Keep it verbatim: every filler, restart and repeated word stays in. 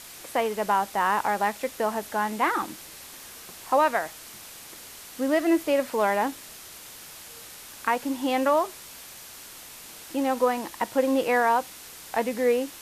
excited about that. Our electric bill has gone down. However, we live in the state of Florida. I can handle, you know, going, putting the air up a degree